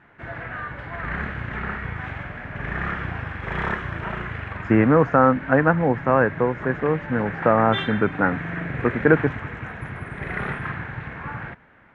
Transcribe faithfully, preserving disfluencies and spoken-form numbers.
Sí, me gustaban, además me gustaba de todos esos, me gustaba Simple Plan, porque creo que